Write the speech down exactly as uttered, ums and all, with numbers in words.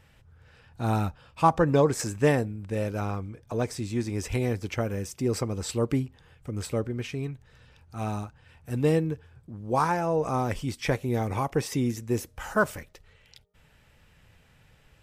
Uh, Hopper notices then that um, Alexei's using his hands to try to steal some of the Slurpee from the Slurpee machine. Uh, and then while uh, he's checking out, Hopper sees this perfect